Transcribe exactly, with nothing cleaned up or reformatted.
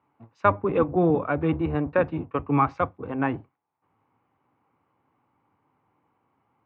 sappo e goho a ɓeydi hen tati tottuma sappo e nayyi.